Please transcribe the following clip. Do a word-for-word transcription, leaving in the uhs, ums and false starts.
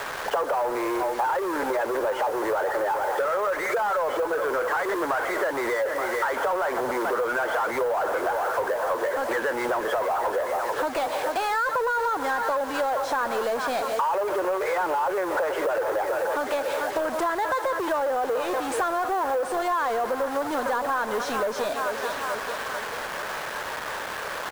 ကြောက်တောင်ကြီးအဲဒီနေရာမျိုးကရှာဖွေနေပါလေခင်ဗျာကျွန်တော်တို့အဓိကတော့ပြောမယ်ဆိုတော့ထိုင်းနဲ့မြန်မာထိစပ်နေတဲ့အဲကြောက်လိုက်ကူကြီးကိုတော်တော်များရှာပြီးတော့ပါခင်ဗျာဟုတ်ကဲ့ဟုတ်ကဲ့နေစက်နေအောင်တစ်ချက်ပါဟုတ်ကဲ့ဟုတ်ကဲ့အင်အားဘယ်လောက်လောက်များတုံးပြီးတော့ရှာနေလဲရှင်အားလုံးကျွန်တော်တို့အင်အား၅၀ခန့်ရှိပါတယ်ခင်ဗျာဟုတ်ကဲ့ဟိုဒါနဲ့ပတ်သက်ပြီးတော့ရောလေဒီဆောင်ရွက်ဖို့ကိုအစိုးရရောဘယ်လိုမျိုးညွှန်ကြားထားတာမျိုးရှိလဲရှင်